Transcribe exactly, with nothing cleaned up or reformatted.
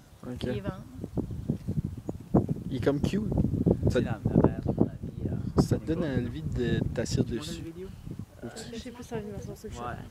Okay. Il est vent. Il est comme cute. Ça, la, la mer, la vie, euh, ça te donne envie de t'asseoir dessus. Je sais plus si ça va venir sur ce ouais.